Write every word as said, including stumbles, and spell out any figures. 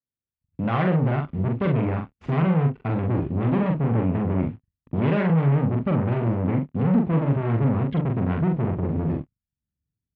நாளந்தா, புத்தகயா, சாரநாத் அல்லது மதுரா போன்ற இடங்களில் ஏராளமான புத்த மடாலயங்கள் இந்து கோவில்களாக மாற்றப்பட்டதாக கூறப்படுகிறது.